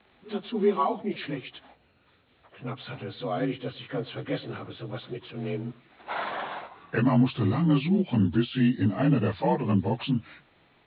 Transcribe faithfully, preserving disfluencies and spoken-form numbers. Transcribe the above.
Dazu wäre auch nicht schlecht. Knaps hatte es so eilig, dass ich ganz vergessen habe, sowas mitzunehmen. Emma musste lange suchen, bis sie in einer der vorderen Boxen